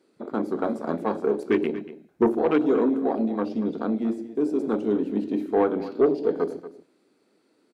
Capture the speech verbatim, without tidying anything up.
Da kannst du ganz einfach selbst beginnen. Bevor du hier irgendwo an die Maschine dran gehst, ist es natürlich wichtig, vorher den Stromstecker zu